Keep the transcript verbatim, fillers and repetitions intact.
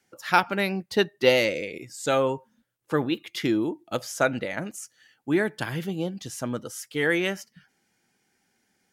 What's happening today? So for week two of Sundance, we are diving into some of the scariest